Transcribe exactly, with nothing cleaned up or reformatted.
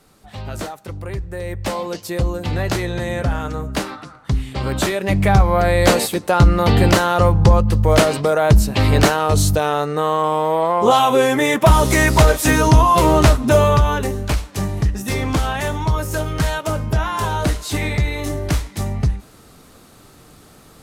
А завтра прийде і полетіли недільний ранок. Вечірня кава і ось світанок, і на роботу пора збиратися, і наостанок лови мій палкий поцілунок долі.